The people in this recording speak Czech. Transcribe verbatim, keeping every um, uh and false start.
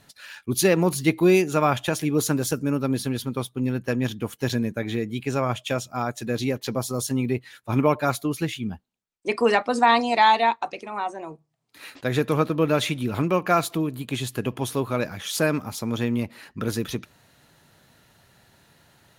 Lucie, moc děkuji za váš čas, líbil jsem deset minut a myslím, že jsme to splnili téměř do vteřiny, takže díky za váš čas a ať se daří a třeba se zase někdy v Handballcastu uslyšíme. Děkuji za pozvání, ráda a pěknou házenou. Takže tohle to byl další díl Handballcastu, díky, že jste doposlouchali až sem a samozřejmě brzy při